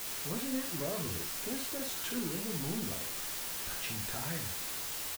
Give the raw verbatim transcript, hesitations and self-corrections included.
Wasn't it lovely, just us two in the moonlight, touching tire?